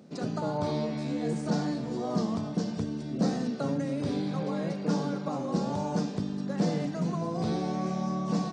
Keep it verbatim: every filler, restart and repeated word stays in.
จะต้องเขียนสายหัวแหวนตรงนี้เอาไว้ก่อนเปล่า